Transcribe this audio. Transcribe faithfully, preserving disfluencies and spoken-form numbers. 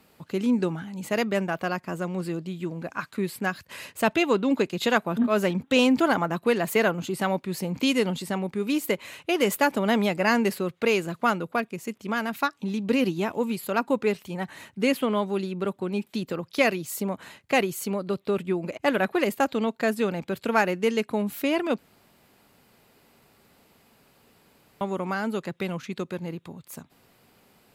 che l'indomani sarebbe andata alla casa museo di Jung a Küsnacht. Sapevo dunque che c'era qualcosa in pentola, ma da quella sera non ci siamo più sentite, non ci siamo più viste, ed è stata una mia grande sorpresa quando qualche settimana fa in libreria ho visto la copertina del suo nuovo libro con il titolo chiarissimo Carissimo dottor Jung. E allora quella è stata un'occasione per trovare delle conferme. Nuovo romanzo che è appena uscito per Neri Pozza.